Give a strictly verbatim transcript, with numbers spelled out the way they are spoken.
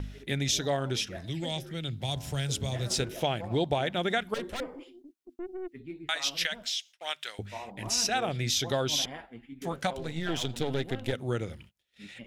in the cigar industry. Lou Rothman and Bob Franzbaugh that said, fine, we'll buy it. Now, they got great prices. Guys checks pronto and sat on these cigars for a couple of years until they could get rid of them.